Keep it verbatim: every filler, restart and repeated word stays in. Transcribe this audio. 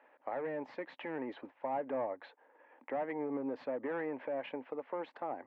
I ran six journeys with five dogs, driving them in the Siberian fashion for the first time.